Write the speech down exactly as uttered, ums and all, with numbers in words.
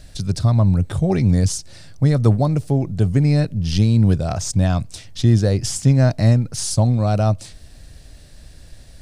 At the time I'm recording this, we have the wonderful Davinia Jean with us. Now, she is a singer and songwriter.